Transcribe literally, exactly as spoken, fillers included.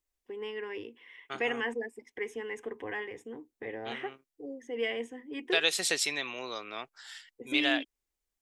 muy negro y ver Ajá. más las expresiones corporales, ¿no? Pero, ajá, Ujú. sí, sería eso. ¿Y tú? Pero ese es el cine mudo, ¿no? Mira, Sí.